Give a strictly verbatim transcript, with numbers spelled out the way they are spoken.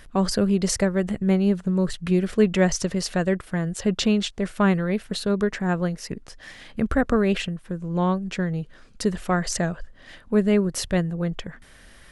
Also, he discovered that many of the most beautifully dressed of his feathered friends had changed their finery for sober traveling suits, in preparation for the long journey to the far south, where they would spend the winter.